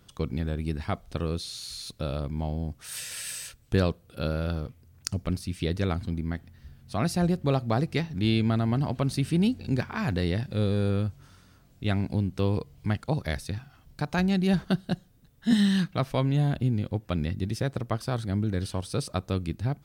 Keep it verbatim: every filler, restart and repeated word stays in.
code-nya dari GitHub, terus uh, mau build uh, OpenCV aja langsung di Mac. Soalnya saya lihat bolak-balik ya, di mana-mana OpenCV ini nggak ada ya uh, yang untuk macOS ya. Katanya dia platformnya ini open ya. Jadi saya terpaksa harus ngambil dari sources atau GitHub.